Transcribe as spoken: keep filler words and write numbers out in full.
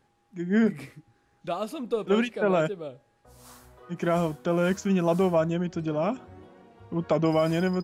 Dál jsem to, počkám na tebe. Kráho, tele jak svině ladování mi to dělá? Utadování nebo